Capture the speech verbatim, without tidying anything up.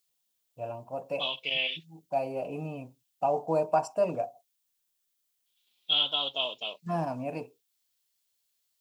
Jalangkote. Oke. Okay. Kayak ini, tahu kue pastel nggak? Ah, tahu tahu tahu. Nah, mirip.